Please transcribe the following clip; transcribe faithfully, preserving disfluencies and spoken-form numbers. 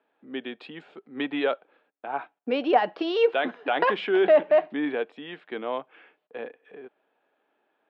meditativ, media, ah, mediativ. Dank, Dankeschön, meditativ, genau. Äh,